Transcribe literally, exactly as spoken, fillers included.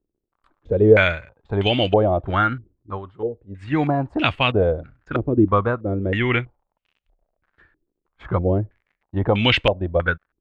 J'allais euh, j'allais voir mon boy Antoine l'autre jour, puis il dit yo man, tu sais l'affaire de. Tu sais l'affaire des bobettes dans le maillot là? Je suis comme ouais. Il est comme moi je porte des bobettes.